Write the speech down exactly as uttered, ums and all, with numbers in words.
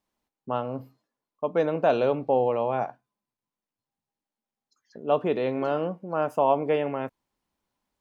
มั้งเขาเป็นตั้งแต่เริ่มโปรแล้วอะเราผิดเองมั้งมาซ้อมแกยังมา